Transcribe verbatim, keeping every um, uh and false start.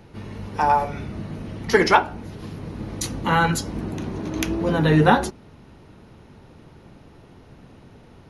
um, trigger trap, and when I do that,